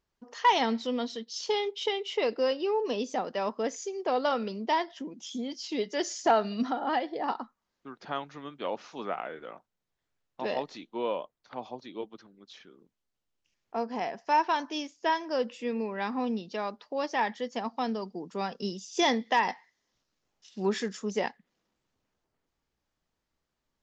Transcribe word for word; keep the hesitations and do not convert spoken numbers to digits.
太阳之门是千圈阙歌优美小调和辛德勒名单主题曲，这什么呀？就是太阳之门比较复杂一点，它有好几个，它有好几个不同的曲子。OK， 发放第三个剧目，然后你就要脱下之前换的古装，以现代服饰出现。